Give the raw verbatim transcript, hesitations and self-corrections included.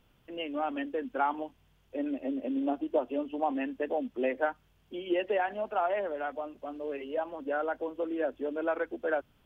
y nuevamente entramos en, en, en una situación sumamente compleja. Y este año otra vez, ¿verdad? Cuando, cuando veíamos ya la consolidación de la recuperación